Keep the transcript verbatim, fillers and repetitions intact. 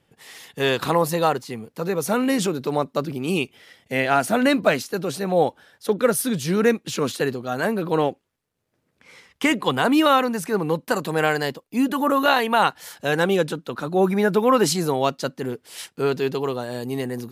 えー、可能性があるチーム、例えばさん連勝で止まった時に、えー、あさん連敗してとしてもそこからすぐじゅう連勝したりとか、なんかこの結構波はあるんですけども乗ったら止められないというところが今、えー、波がちょっと下降気味なところでシーズン終わっちゃってるというところが、えー、にねん連続